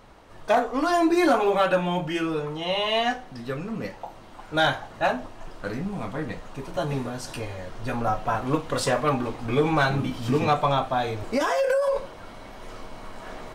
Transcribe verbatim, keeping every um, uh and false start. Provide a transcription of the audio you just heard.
Kan lu yang bilang lu gak ada mobil, nyet. Di jam enam ya? Nah, kan? Hari ini mau ngapain ya? Kita tanding basket jam delapan. Lu persiapan belum? Belum mandi, belum ngapa-ngapain. Ya ayo dong.